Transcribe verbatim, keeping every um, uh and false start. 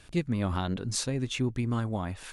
Give me your hand and say that you will be my wife.